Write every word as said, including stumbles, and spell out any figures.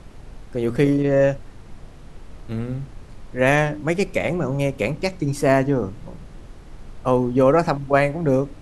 Còn nhiều khi uh, ừ, ra mấy cái cảng mà ông nghe cảng Cát Tiên Sa chưa? Ừ, vô đó tham quan cũng được.